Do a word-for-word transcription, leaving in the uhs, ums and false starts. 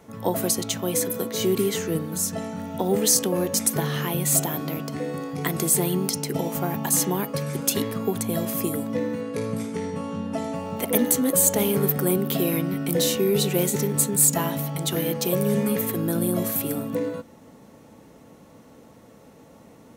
offers a choice of luxurious rooms, all restored to the highest standard and designed to offer a smart boutique hotel feel. The intimate style of Glencairn ensures residents and staff enjoy a genuinely familial feel.